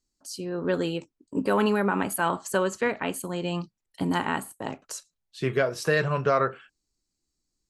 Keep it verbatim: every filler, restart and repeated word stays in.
to really go anywhere by myself. So it's very isolating in that aspect. So you've got the stay-at-home daughter.